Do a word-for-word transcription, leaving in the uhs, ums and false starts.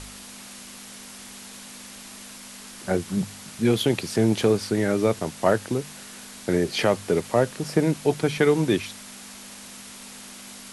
Yani diyorsun ki senin çalıştığın yer zaten farklı. Hani şartları farklı. Senin o taşeronu değiştir.